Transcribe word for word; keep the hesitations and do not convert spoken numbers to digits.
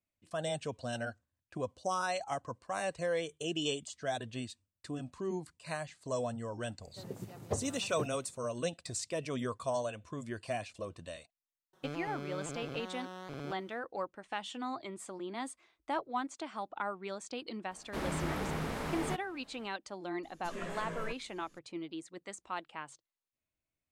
financial planner to apply our proprietary eighty-eight strategies to improve cash flow on your rentals. See the show notes for a link to schedule your call and improve your cash flow today. If you're a real estate agent, lender, or professional in Salinas that wants to help our real estate investor listeners, consider reaching out to learn about collaboration opportunities with this podcast.